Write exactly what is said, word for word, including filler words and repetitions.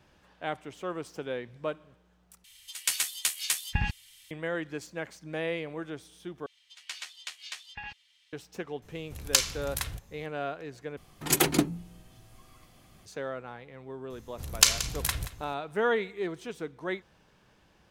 after service today. But getting married this next May, and we're just super just tickled pink that uh, Anna is going to, Sarah and I, and we're really blessed by that. So uh, very, it was just a great